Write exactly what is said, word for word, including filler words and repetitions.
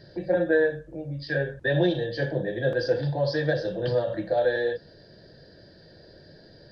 indiferent de indice, de mâine începând, de bine, trebuie să fim consecvenți, să punem în aplicare